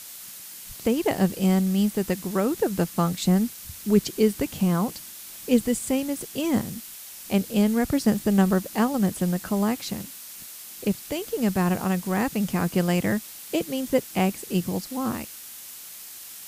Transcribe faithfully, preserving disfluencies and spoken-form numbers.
Theta of n means that the growth of the function, which is the count, is the same as n, and n represents the number of elements in the collection. If thinking about it on a graphing calculator, it means that x equals y.